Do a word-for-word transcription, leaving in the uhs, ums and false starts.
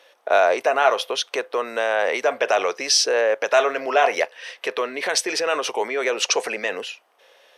Uh, ήταν άρρωστος και τον, uh, ήταν πεταλωτής, uh, πετάλωνε μουλάρια και τον είχαν στείλει σε ένα νοσοκομείο για τους ξοφλημένους